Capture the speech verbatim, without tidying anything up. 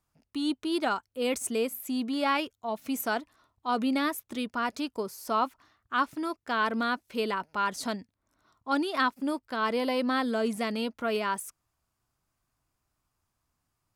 PP र एड्सले CBI officer Avinash त्रिपाठीको शव आफ्नो कारमा फेला पार्छन् अनि आफ्नो कार्यालयमा लैजाने प्रयास